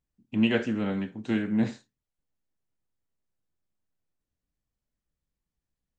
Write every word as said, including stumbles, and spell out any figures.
Die negative oder eine gute Ebene.